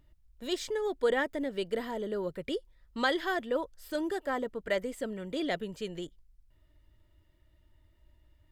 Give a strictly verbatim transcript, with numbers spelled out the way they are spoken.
విష్ణువు పురాతన విగ్రహాలలో ఒకటి మల్హార్లో శుంగ కాలపు ప్రదేశం నుండి లభించింది.